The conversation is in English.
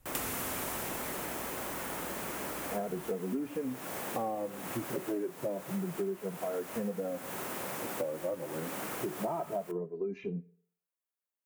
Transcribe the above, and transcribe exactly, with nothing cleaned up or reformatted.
Added revolution, um, to separate itself from the British Empire. Canada, as far as I'm aware, did not have a revolution